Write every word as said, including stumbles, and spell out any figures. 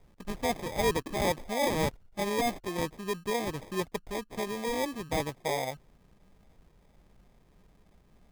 The professor ate a crab whole and left to go to the door to see if the pork children were injured by the fall.